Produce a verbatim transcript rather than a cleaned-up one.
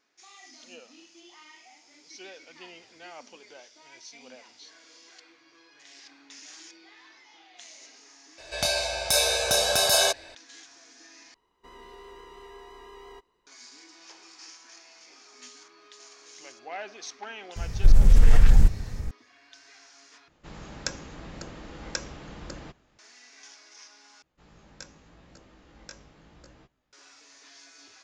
Yeah. So that, and then he, now I pull it back and see what happens. Like, why is it spraying when I just come straight out?